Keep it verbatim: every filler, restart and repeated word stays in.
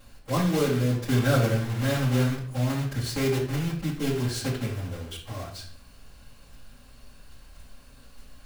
One word led to another, and the man went on to say that many people were sickening in those parts.